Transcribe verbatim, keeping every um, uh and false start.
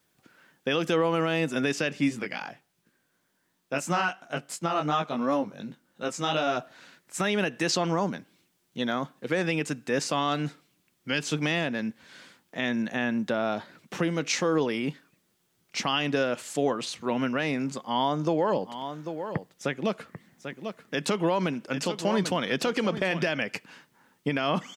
They looked at Roman Reigns and they said he's the guy. That's not that's not a knock on Roman. That's not a it's not even a diss on Roman. You know, if anything, it's a diss on Vince McMahon and and and uh, prematurely trying to force Roman Reigns on the world. On the world. It's like, look, it's like, look. It took Roman until it took twenty twenty. Roman it took him a pandemic. You know,